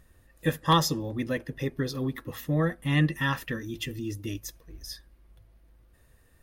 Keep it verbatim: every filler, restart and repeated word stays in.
If possible, we'd like the papers a week before and after each of these dates, please.